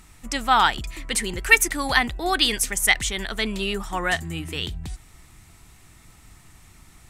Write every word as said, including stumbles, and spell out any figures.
divide between the critical and audience reception of a new horror movie.